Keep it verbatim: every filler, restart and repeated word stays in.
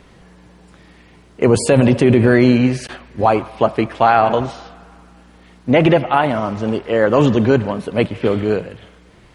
It was seventy-two degrees, white fluffy clouds, negative ions in the air. Those are the good ones that make you feel good.